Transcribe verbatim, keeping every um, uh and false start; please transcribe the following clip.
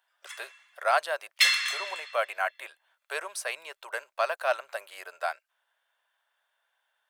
அடுத்து ராஜாதித்யன் திருமுனைப்பாடி நாட்டில் பெரும் சைன்யத்துடன் பல காலம் தங்கியிருந்தான்.